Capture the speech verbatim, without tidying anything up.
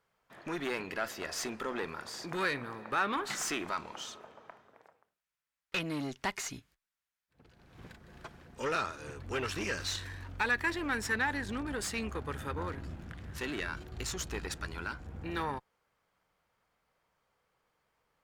Muy bien, gracias, sin problemas. Bueno, ¿vamos? Sí, vamos. En el taxi. Hola, eh, buenos días. A la calle Manzanares número cinco, por favor. Celia, ¿es usted española? No.